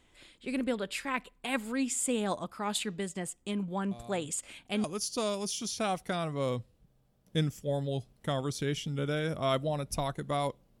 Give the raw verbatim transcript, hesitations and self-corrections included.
You're going to be able to track every sale across your business in one uh, place. And yeah, let's uh, let's just have kind of a informal conversation today. I want to talk about